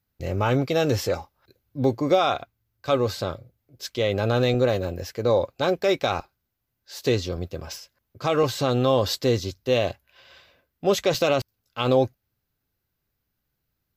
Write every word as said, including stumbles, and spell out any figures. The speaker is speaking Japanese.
ね、前向きなんですよ。僕がカルロスさん付き合いななねんぐらいなんですけど、何回かステージを見てます。カルロスさんのステージって、もしかしたらあの